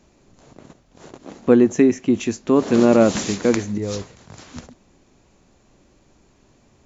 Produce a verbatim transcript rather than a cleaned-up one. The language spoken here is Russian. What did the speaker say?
полицейские частоты на рации как сделать